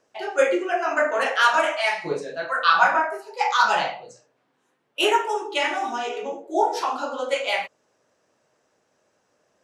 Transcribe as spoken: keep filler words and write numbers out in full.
একটা particular number পরে আবার এক হয়ে যায়, তারপর আবার বাড়তে থাকে, আবার এক হয়ে যায়। এরকম কেন হয় এবং কোন সংখ্যাগুলোতে এক